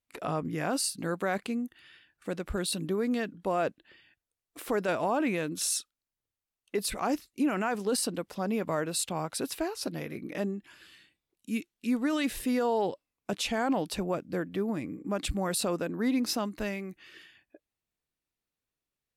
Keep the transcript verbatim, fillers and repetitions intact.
um, yes, nerve-wracking for the person doing it, but for the audience, it's, I, you know, and I've listened to plenty of artist talks. It's fascinating. And you, you really feel a channel to what they're doing, much more so than reading something.